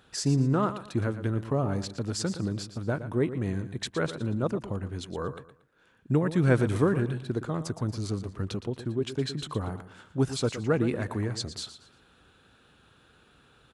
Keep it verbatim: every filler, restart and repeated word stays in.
seem not to have been apprised of the sentiments of that great man expressed in another part of his work, nor to have adverted to the consequences of the principle to which they subscribe with such ready acquiescence.